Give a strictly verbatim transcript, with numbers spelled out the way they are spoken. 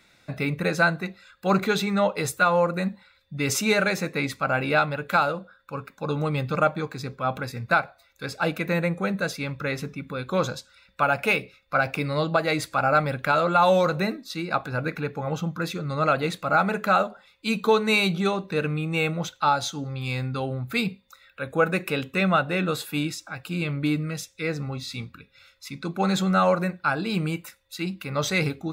interesante, porque o si no, esta orden de cierre se te dispararía a mercado por, por un movimiento rápido que se pueda presentar. Entonces hay que tener en cuenta siempre ese tipo de cosas. ¿Para qué? Para que no nos vaya a disparar a mercado la orden, ¿sí? A pesar de que le pongamos un precio, no nos la vaya a disparar a mercado y con ello terminemos asumiendo un fee. Recuerde que el tema de los fees aquí en BitMEX es muy simple. Si tú pones una orden a limit, ¿sí? Que no se ejecuta